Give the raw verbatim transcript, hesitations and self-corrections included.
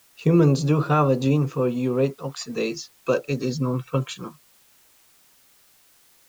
Humans do have a gene for urate oxidase, but it is non-functional.